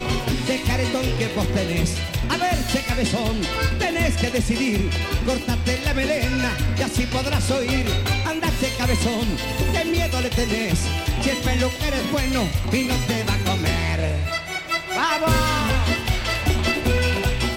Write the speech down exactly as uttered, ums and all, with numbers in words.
de caretón que vos tenés. A ver, che cabezón, tenés que decidir, cortate la melena y así podrás oír. Andate cabezón, qué miedo le tenés, si el peluquero es bueno y no te va a comer. ¡Vamos!